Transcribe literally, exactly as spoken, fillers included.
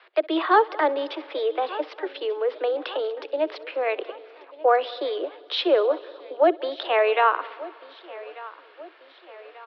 It behoved Undy to see that his perfume was maintained in its purity, or he, Chu, would be carried off.